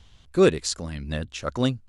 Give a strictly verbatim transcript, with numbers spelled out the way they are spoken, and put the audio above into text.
"Good," exclaimed Ned, chuckling.